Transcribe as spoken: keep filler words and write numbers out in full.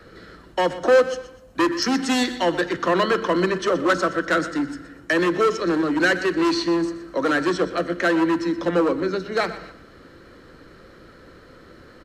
of, quote, the Treaty of the Economic Community of West African States, and it goes on the United Nations, Organization of African Unity, Commonwealth. Mister Speaker,